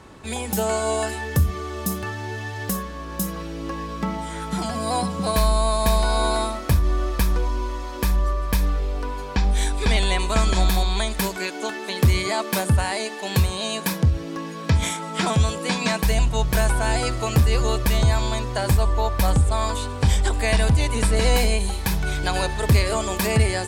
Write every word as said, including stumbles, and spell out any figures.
Me doy. Oh, oh. Me lembro no momento que tu pedia pra sair comigo. Eu não tinha tempo pra sair contigo, tinha muitas ocupações. Eu quero te dizer, não é porque eu não queria